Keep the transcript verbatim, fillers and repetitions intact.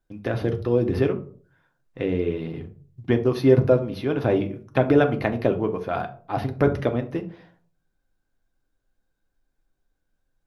hacer todo desde cero, eh, cumpliendo ciertas misiones, ahí cambia la mecánica del juego, o sea, hacen prácticamente